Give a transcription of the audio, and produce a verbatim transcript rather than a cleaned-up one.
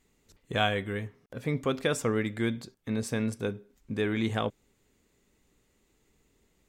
Yeah, I agree. I think podcasts are really good in the sense that they really help